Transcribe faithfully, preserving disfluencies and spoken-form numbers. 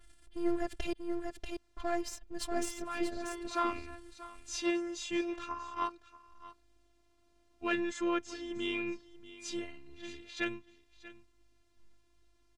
U F K U F K Christmas Christmas 上千寻塔，闻说鸡鸣见日升。